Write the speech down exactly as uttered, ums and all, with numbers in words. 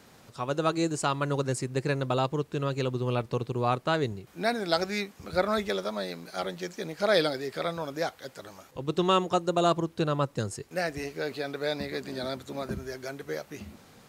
කවද වගේද සාමාන්‍ය ඔක දැන් සිද්ධ කරන්න බලාපොරොත්තු වෙනවා කියලා ඔබතුමාලාට තොරතුරු වාර්තා වෙන්නේ? නෑ නේද ළඟදී කරනවා කියලා තමයි ආරංචිය තියෙන්නේ. කරයි ළඟදී කරන්න ඕන දෙයක් ඇත්තටම. ඔබතුමා මොකද්ද බලාපොරොත්තු වෙන අමාත්‍යාංශේ? නෑ ඒක කියන්න බෑනේ. ඒක ඉතින් ජනාධිපතිතුමා දෙන දෙයක් ගන්න බෑ අපි.